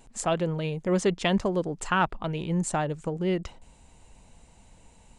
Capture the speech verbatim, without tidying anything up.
Suddenly, there was a gentle little tap on the inside of the lid.